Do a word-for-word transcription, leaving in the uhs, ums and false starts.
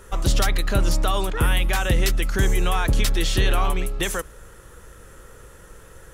The striker cause it's stolen. I ain't gotta hit the crib, you know I keep this shit on me. Different